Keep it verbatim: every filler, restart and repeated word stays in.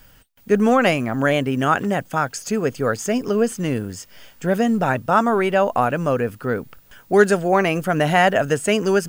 Good morning, I'm Randy Naughton at Fox two with your Saint Louis news, driven by Bomarito Automotive Group. Words of warning from the head of the Saint Louis